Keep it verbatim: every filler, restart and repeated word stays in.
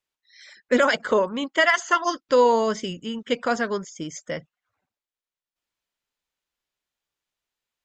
Però ecco, mi interessa molto, sì, in che cosa consiste.